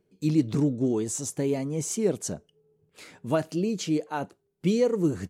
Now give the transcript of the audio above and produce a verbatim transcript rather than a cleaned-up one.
или другое состояние сердца. В отличие от первых